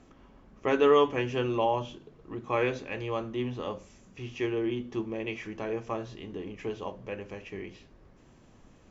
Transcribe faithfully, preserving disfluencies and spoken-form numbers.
federal pension laws requires anyone deemed a fiduciary to manage retirement funds in the interests of beneficiaries